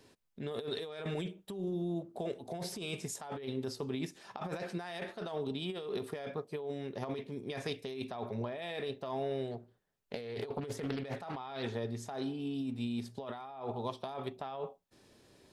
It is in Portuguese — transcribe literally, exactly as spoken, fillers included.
Não, Eu, eu era muito con- consciente, sabe, ainda sobre isso. Apesar que na época da Hungria, eu, foi a época que eu realmente me aceitei e tal como era, então é, eu comecei a me libertar mais, né, de sair, de explorar o que eu gostava e tal.